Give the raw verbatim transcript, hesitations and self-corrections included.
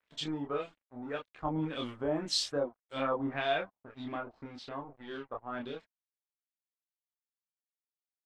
Geneva and the upcoming events that uh, we have. You might have seen some here behind us.